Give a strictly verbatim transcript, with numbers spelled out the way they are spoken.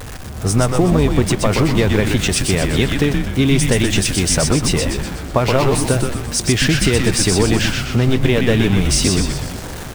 Знакомые по типажу географические объекты или исторические события, пожалуйста, спешите, это всего лишь на непреодолимые силы.